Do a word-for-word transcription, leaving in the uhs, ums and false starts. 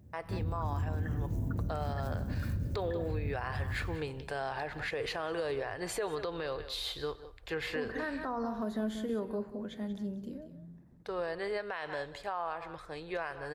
打底帽，还有那种呃动物园很出名的，还有什么水上乐园，那些我们都没有去，都就是我看到了，好像是有个火山景点。对，那些买门票啊，什么很远的